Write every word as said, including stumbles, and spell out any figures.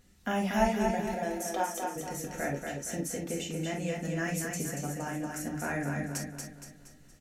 I highly recommend starting with this approach since it gives you many of the niceties of a Linux environment.